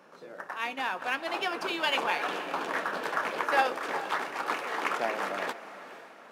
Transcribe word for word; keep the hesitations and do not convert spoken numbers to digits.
Sure. I know, but I'm going to give it to you anyway. So.